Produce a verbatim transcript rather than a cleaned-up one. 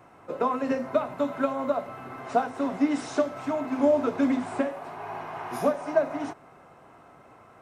Dans les Park d'Auckland, face au vice-champion du monde deux mille sept, voici l'affiche.